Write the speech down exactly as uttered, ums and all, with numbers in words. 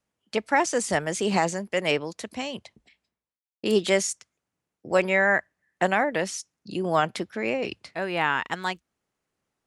depresses him is he hasn't been able to paint. He just when you're an artist, you want to create. Oh, yeah, and, like